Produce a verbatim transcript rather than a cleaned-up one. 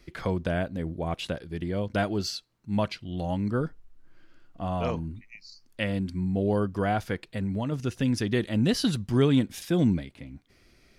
code that and they watch that video. That was much longer um, oh, and more graphic. And one of the things they did, and this is brilliant filmmaking,